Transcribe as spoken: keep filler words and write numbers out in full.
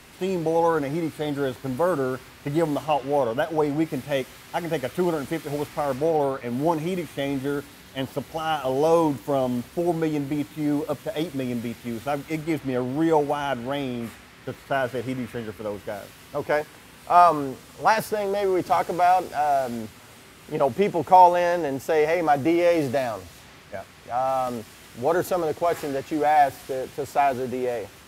steam boiler and a heat exchanger as converter to give them the hot water. That way we can take, I can take a two hundred fifty horsepower boiler and one heat exchanger and supply a load from four million B T U up to eight million B T U. So it gives me a real wide range to size that heat exchanger for those guys. Okay. Um, last thing maybe we talk about, um, you know, people call in and say, hey, my D A's down. Yeah. Um, what are some of the questions that you ask to, to size a D A?